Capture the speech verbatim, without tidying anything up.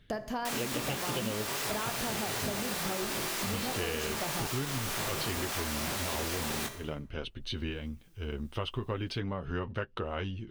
तथा begynde at tænke på en afrunding eller en perspektivering. Først kunne jeg godt lige tænke mig at høre, hvad gør I